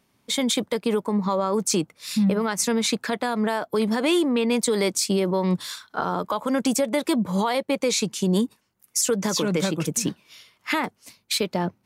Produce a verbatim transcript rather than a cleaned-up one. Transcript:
রিলেশনশিপটা কিরকম হওয়া উচিত এবং আশ্রমের শিক্ষাটা আমরা ওইভাবেই মেনে চলেছি এবং কখনো টিচারদেরকে ভয় পেতে শিখিনি, শ্রদ্ধা করতে শিখেছি। হ্যাঁ, সেটা